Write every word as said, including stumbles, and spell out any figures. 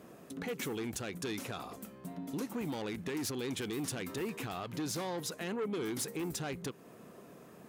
Petrol intake decarb. Liqui Moly diesel engine intake decarb dissolves and removes intake